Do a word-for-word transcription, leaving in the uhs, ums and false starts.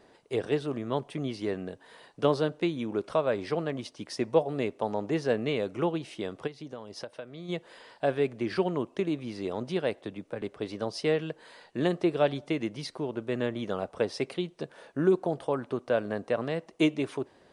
est résolument tunisienne. Dans un pays où le travail journalistique s'est borné pendant des années à glorifier un président et sa famille avec des journaux télévisés en direct du palais présidentiel, l'intégralité des discours de Ben Ali dans la presse écrite, le contrôle total d'Internet et des photos